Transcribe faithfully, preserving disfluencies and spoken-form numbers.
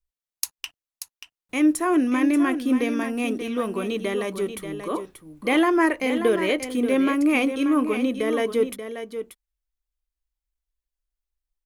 En taon mane ma kinde mang'eny iluongo ni dala jotugo? Dala mar Eldoret kinde mang'eny iluongo ni dala jotugo.